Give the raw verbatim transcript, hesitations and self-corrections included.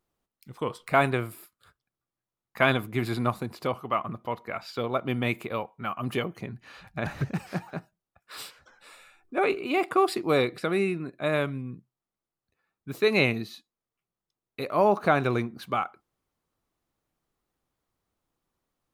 Of course. Kind of kind of gives us nothing to talk about on the podcast, so let me make it up. No, I'm joking. Uh, no, yeah, of course it works. I mean, um, the thing is, it all kind of links back